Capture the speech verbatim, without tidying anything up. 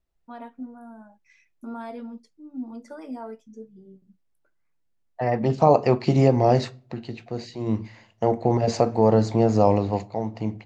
morar numa, numa área muito, muito legal aqui do Rio. É, bem fala, eu queria mais, porque, tipo assim, não começa agora as minhas aulas, vou ficar um tempinho